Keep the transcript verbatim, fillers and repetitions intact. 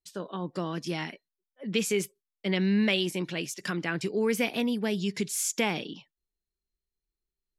thought, oh God, yeah, this is an amazing place to come down to? Or is there any way you could stay?